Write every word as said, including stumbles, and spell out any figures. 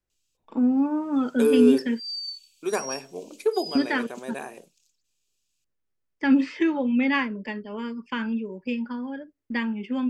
อ๋อเออเออเพลงนี้เคยรู้จักไหมวงมันชื่อวงอะไรรู้จักก็จำไม่ได้จำชื่อวงไม่ได้เหมือนกันแต่ว่าฟังอยู่เพลงเขาดังอยู่ช่วง